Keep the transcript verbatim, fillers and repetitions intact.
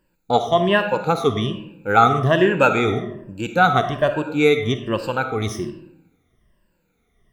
অসমীয়া কথাছবি ৰাংঢালীৰ বাবেও গীতা হাতীকাকতিয়ে গীত ৰচনা কৰিছিল।